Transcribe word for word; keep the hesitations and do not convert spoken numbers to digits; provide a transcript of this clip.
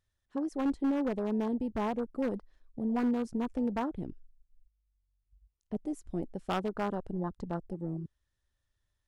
How is one to know whether a man be bad or good when one knows nothing about him?" At this point the father got up and walked about the room.